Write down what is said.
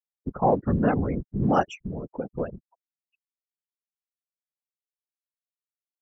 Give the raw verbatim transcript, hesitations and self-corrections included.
recalled from memory much more quickly.